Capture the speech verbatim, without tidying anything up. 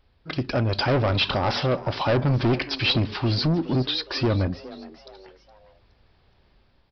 Liegt an der Taiwanstraße auf halbem Weg zwischen Fuzhou und Xiamen.